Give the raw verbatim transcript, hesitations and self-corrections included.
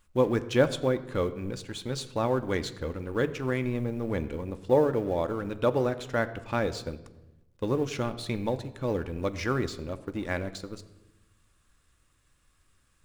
What with Jeff's white coat and Mister Smith's flowered waistcoat and the red geranium in the window and the Florida water and the double extract of hyacinth, the little shop seemed multicolored and luxurious enough for the annex of a